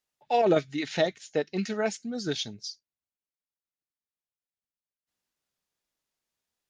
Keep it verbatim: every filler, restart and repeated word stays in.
all of the effects that interest musicians.